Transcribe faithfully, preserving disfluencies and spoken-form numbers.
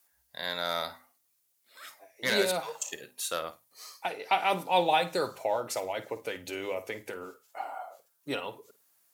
and uh, you know, yeah. it's bullshit. So I, I I like their parks. I like what they do. I think they're, you know,